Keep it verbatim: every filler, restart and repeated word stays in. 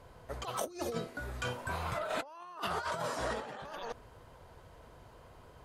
大恢宏。